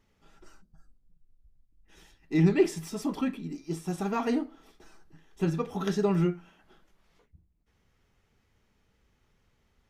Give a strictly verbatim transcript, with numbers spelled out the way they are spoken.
Et le mec, c'est ça son truc, il, ça servait à rien. Ça faisait pas progresser dans le jeu.